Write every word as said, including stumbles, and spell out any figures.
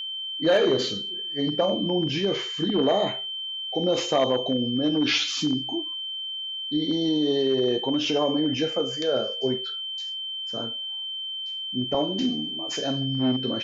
E é isso. Então, num dia frio lá, começava com menos cinco e quando chegava ao meio-dia fazia oito, sabe? Então, assim, é muito mais